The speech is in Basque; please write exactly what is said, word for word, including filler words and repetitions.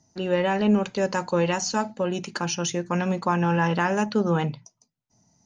Liberalen urteotako erasoak politika sozio-ekonomikoa nola eraldatu duen.